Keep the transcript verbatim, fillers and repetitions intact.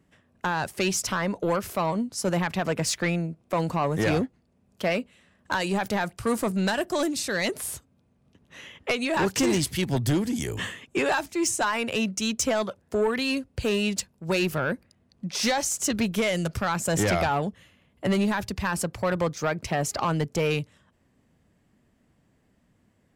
uh, FaceTime or phone. So they have to have like a screen phone call with yeah. you. Okay. Uh, you have to have proof of medical insurance. And you have what to, can these people do to you? You have to sign a detailed forty-page waiver just to begin the process yeah. to go. And then you have to pass a portable drug test on the day